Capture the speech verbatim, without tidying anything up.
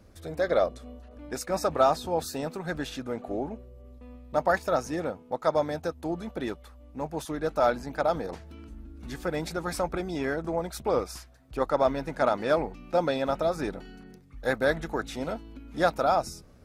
integrado. Descansa-braço ao centro revestido em couro. Na parte traseira, o acabamento é todo em preto, não possui detalhes em caramelo. Diferente da versão Premier do Onix Plus, que o acabamento em caramelo também é na traseira. Airbag de cortina e atrás